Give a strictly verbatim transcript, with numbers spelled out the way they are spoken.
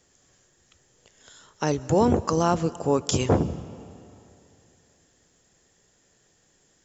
альбом клавы коки